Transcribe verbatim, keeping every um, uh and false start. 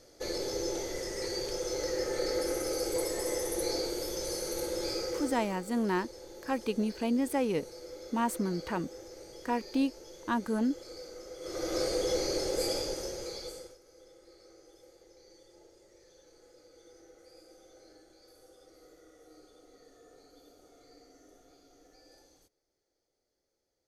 फुजाया जोंना कार्तिकनिफ्रायनो जायो, मास मोनथाम, कार्तिक, आघोन।